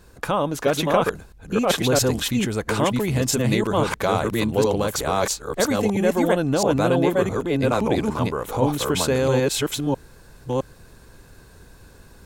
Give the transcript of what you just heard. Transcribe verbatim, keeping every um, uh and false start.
Com has got you covered. Each listing features a comprehensive neighborhood guide from local experts. Everything you'd ever want to know about a neighborhood, including a number of homes for sale, surfs and more.